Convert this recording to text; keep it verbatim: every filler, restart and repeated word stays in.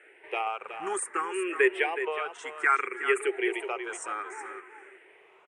Dar nu stăm degeaba, ci chiar este o prioritate să